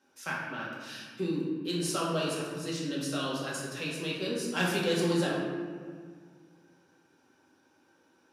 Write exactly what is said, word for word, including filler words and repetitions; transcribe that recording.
fat man who in some ways have positioned themselves as the tastemakers. I think there's always that